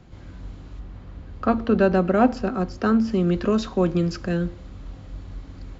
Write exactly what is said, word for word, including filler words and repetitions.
как туда добраться от станции метро сходненская